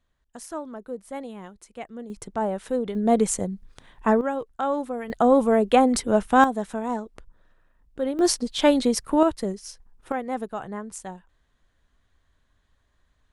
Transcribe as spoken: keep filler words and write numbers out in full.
I sold my goods anyhow to get money to buy her food and medicine. I wrote over and over again to her father for help, but he must have changed his quarters, for I never got an answer.